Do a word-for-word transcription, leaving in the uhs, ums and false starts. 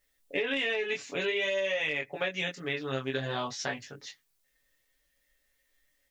Ele é, ele, ele é comediante mesmo na vida real, Seinfeld.